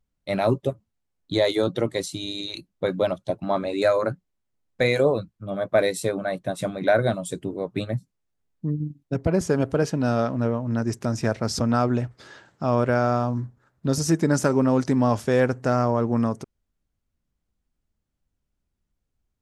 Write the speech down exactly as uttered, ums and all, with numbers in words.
en auto y hay otro que sí, pues bueno, está como a media hora, pero no me parece una distancia muy larga, no sé tú qué opinas. Mm, Me parece, me parece una, una- una distancia razonable. Ahora, no sé si tienes alguna última oferta o alguna otra.